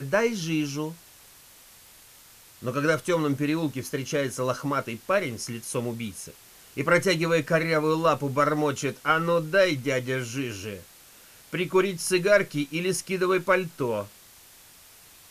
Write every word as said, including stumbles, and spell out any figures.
дай жижу. Но когда в темном переулке встречается лохматый парень с лицом убийцы и, протягивая корявую лапу, бормочет: «А ну дай, дядя, жижи! Прикурить цигарки или скидывай пальто!»